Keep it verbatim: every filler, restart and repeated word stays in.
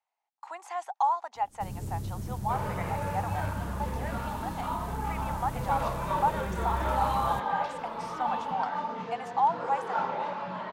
Quince has all the jet-setting essentials you'll want for your next getaway, like European living, premium luggage options, buttery soft, and so much more. And it's all priced at